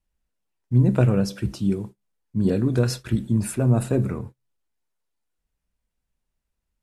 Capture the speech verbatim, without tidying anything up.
Mi ne parolas pri tio, mi aludas pri inflama febro.